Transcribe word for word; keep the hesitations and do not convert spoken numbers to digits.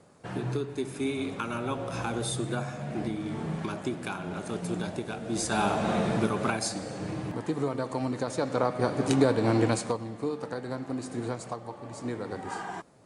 Itu T V analog harus sudah dimatikan atau sudah tidak bisa beroperasi. Berarti perlu ada komunikasi antara pihak ketiga dengan Dinas Kominfo terkait dengan pendistribusian set-top box di sini, Pak Kadis?